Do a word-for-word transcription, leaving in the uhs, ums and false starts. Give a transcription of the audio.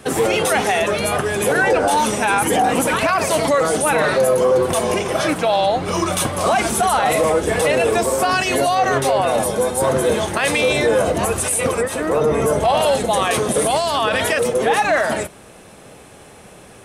Zebra head, wearing a ball cap, with a Capsule Corp sweater, a Pikachu doll, life-size, and a Dasani water bottle. I mean, oh my god, it gets better!